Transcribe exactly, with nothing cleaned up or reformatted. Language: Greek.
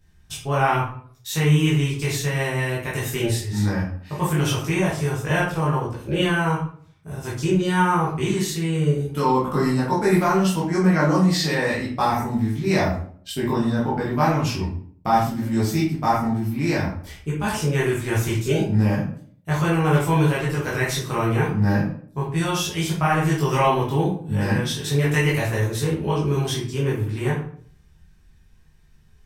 σπορά σε είδη και σε κατευθύνσεις. Ναι. Από φιλοσοφία, αρχαιοθέατρο, λογοτεχνία, δοκίμια, ποίηση. Το οικογενειακό περιβάλλον στο οποίο μεγαλώνεις, υπάρχουν βιβλία στο οικογενειακό περιβάλλον σου? Υπάρχει βιβλιοθήκη, υπάρχουν βιβλία? Υπάρχει μια βιβλιοθήκη. Ναι. Έχω έναν αδελφό μεγαλύτερο κατά έξι χρόνια. Ναι. Ο οποίος είχε πάρει δει το δρόμο του, ναι, σε μια τέτοια κατεύθυνση, με μουσική, με βιβλία.